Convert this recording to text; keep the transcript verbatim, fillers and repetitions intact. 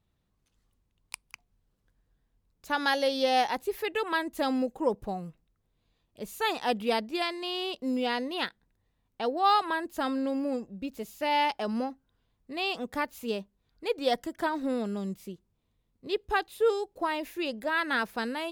Tamale yɛ Atifedo mantam mu kuropɔn. Esan aduadeɛ ne nnuane a ɛwɔ mantam no mu bi te sɛ ɛmo ne nkateɛ ne deɛ ɛkeka ho no nti, nipa tu kwan firi Ghana afanan